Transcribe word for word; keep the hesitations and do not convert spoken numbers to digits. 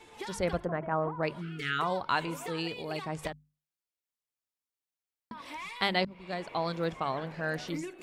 to say about the Met Gala right now. Obviously, like I said, and I hope you guys all enjoyed following her. She's